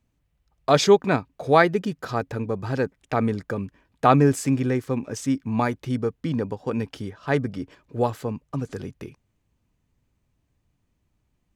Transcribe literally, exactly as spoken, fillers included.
ꯑꯁꯣꯛꯅ ꯈ꯭ꯋꯥꯏꯗꯒꯤ ꯈꯥ ꯊꯪꯕ ꯚꯥꯔꯠ ꯇꯥꯃꯤꯜꯀꯝ ꯇꯥꯃꯤꯜꯁꯤꯡꯒꯤ ꯂꯩꯐꯝ ꯑꯁꯤ ꯃꯥꯏꯊꯤꯕ ꯄꯤꯅꯕ ꯍꯣꯠꯅꯈꯤ ꯍꯥꯏꯕꯒꯤ ꯋꯥꯐꯝ ꯑꯃꯠꯇ ꯂꯩꯇꯦ꯫